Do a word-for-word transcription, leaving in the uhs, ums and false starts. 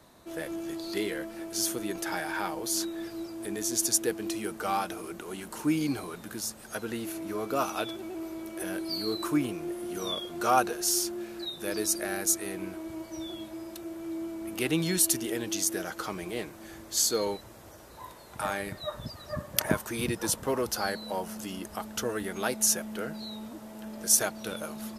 That there, this is for the entire house, and this is to step into your godhood or your queenhood, because I believe you're a god, uh, you're a queen, you're a goddess. That is as in getting used to the energies that are coming in. So I have created this prototype of the Arcturian light scepter, the scepter of